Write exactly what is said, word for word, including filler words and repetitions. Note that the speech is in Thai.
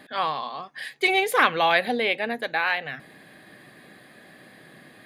อ๋อ จริง ๆ สามร้อย ทะเลก็น่าจะได้นะ